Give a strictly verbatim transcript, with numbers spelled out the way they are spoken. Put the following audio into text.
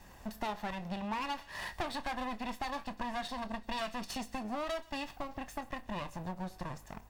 Фарид Гильманов. Также кадровые перестановки произошли на предприятиях «Чистый город» и в комплексном предприятии «Благоустройство».